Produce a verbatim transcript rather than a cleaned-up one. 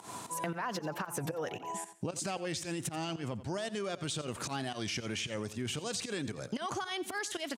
Imagine the possibilities. Let's not waste any time. We have a brand new episode of Klein Alley Show to share with you, so let's get into it. No, Klein, first we have to